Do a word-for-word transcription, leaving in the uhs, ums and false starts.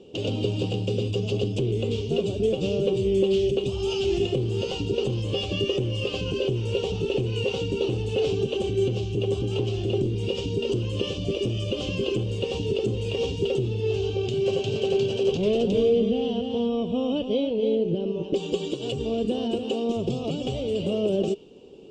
Hare Rama, Rama Hare Hare.